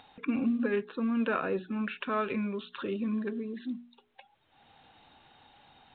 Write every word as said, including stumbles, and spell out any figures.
Umwälzungen der Eisen- und Stahlindustrie hingewiesen.